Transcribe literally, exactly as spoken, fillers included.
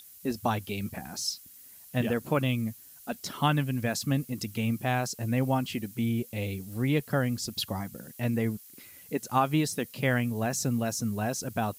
is buy Game Pass. And yeah. they're putting a ton of investment into Game Pass, and they want you to be a reoccurring subscriber. And they, it's obvious they're caring less and less and less about